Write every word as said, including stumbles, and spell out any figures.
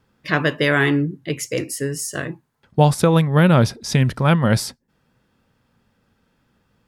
covered their own expenses. So, while selling renos seemed glamorous,